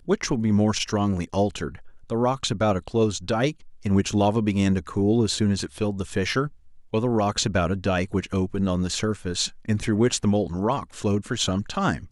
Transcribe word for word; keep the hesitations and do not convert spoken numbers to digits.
Which will be more strongly altered? The rocks about a closed dike, in which lava began to cool as soon as it filled the fissure, or the rocks about a dike which opened on the surface and through which the molten rock flowed for some time?